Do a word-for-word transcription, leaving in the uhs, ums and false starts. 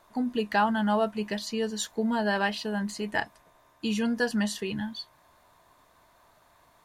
Va complicar una nova aplicació d'escuma de baixa densitat i juntes més fines.